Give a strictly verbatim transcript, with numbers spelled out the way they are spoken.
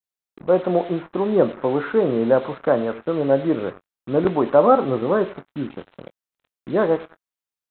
Поэтому инструмент повышения или опускания цены на бирже на любой товар называется фьючерсами. Я как